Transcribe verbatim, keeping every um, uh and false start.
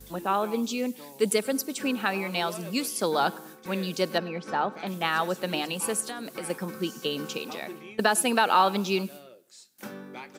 with Olive and June, the difference between how your nails used to look when you did them yourself and now with the Mani system is a complete game changer. The best thing about Olive and June